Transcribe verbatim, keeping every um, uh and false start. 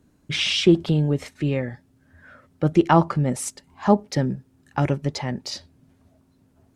shaking with fear, but the alchemist helped him out of the tent.